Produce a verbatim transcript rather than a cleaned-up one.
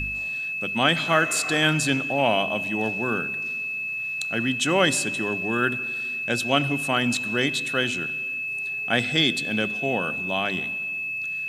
But my heart stands in awe of your word. I rejoice at your word as one who finds great treasure. I hate and abhor lying.